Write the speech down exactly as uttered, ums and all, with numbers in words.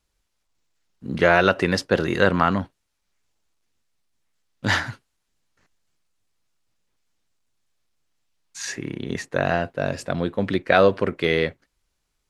Ya la tienes perdida, hermano. Sí, está, está, está muy complicado porque